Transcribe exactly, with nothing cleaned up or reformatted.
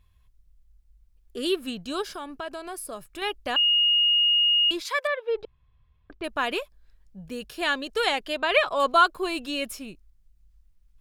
এই ভিডিও সম্পাদনা সফ্টওয়্যারটা পেশাদার ভিডিও তৈরি করতে পারে দেখে আমি তো একেবারে অবাক হয়ে গিয়েছি!